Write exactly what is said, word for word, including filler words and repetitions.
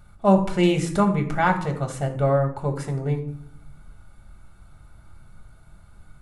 Oh, please, don't be practical, said Dora coaxingly.